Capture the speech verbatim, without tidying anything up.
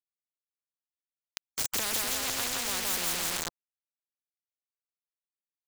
Страшная анимация.